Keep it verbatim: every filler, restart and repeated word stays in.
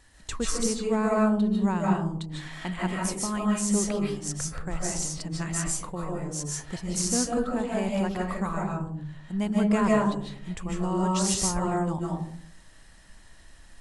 twisted round and round, and had its fine silkiness compressed into massive coils that encircled her head like a crown, and then were gathered into a large spiral knot.